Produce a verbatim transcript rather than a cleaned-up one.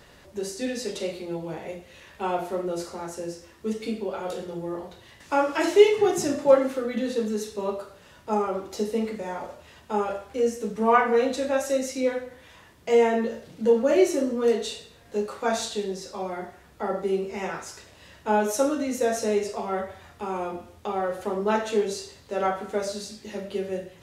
the students are taking away uh, from those classes with people out in the world. Um, I think what's important for readers of this book um, to think about uh, is the broad range of essays here and the ways in which the questions are, are being asked. Uh, some of these essays are, um, are from lectures that our professors have given